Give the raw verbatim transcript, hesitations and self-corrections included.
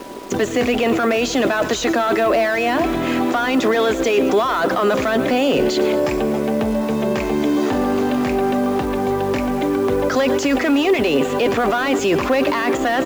Specific information about the Chicago area? Find Real Estate blog on the front page. Click to Communities. It provides you quick access